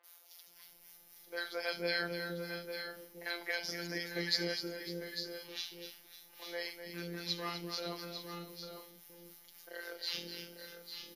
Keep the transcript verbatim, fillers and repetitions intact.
There's a head there, there's a head there. I'm guessing they fix it, they fix it. When they make this run, so, this run, so. There it is, there it is.